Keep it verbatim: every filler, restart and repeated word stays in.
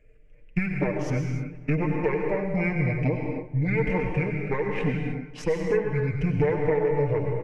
ঠিক বাড়ছে, এবার তাইকোয়ান্দোর মতো মুয়ে থাইকে প্রায়শই সান্ডার বিরুদ্ধে দাঁড় করানো হয়।